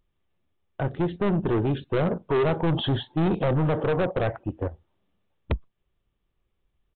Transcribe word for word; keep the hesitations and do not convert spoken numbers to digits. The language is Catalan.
Aquesta entrevista podrà consistir en una prova pràctica.